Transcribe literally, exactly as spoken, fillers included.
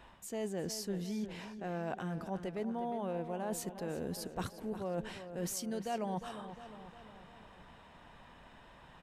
seize se vit euh, un grand événement, euh, voilà, cette, euh, ce parcours euh, synodal en...